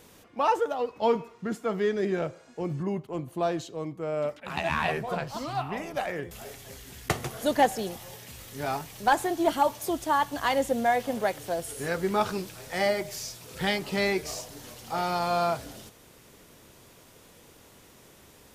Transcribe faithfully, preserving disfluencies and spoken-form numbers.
Und Mister Vene hier und Blut und Fleisch und äh, alter Schwede, ey. So, Kassim. Ja. Was sind die Hauptzutaten eines American Breakfasts? Ja, wir machen Eggs, Pancakes, äh,